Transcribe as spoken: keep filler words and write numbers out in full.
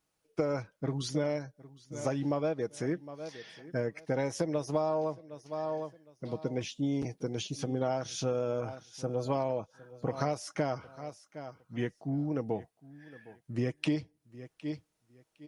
různé zajímavé věci, které jsem nazval, nebo ten dnešní, ten dnešní seminář jsem nazval Procházka věků nebo věky, věky